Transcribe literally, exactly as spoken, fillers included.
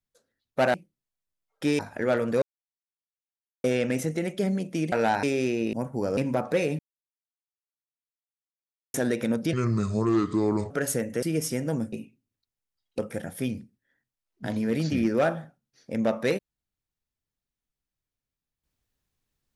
para que el Balón de Oro. Eh, me dicen tiene que admitir a la eh, mejor jugador Mbappé, al de que no tiene el mejor de todos los presentes, sigue siendo mejor que Rafinha. A nivel sí. individual, Mbappé